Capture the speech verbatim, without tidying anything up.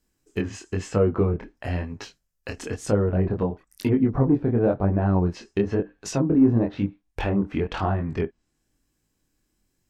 is is so good, and it's it's so relatable. You you probably figured it out by now. Is is that somebody isn't actually paying for your time. They're